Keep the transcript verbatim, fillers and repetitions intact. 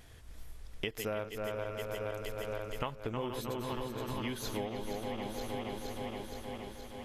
It's uh, uh, not the most useful